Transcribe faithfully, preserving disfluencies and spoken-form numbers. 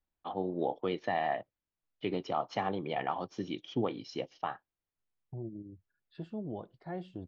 然后我会在这个叫家里面，然后自己做一些饭。嗯，其实我一开始